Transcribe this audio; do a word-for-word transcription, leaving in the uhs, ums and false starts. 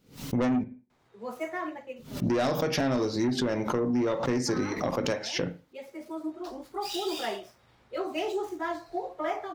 When the alpha channel is used to encode the opacity of a texture. E as pessoas nos procuram para isso. Eu vejo uma cidade completamente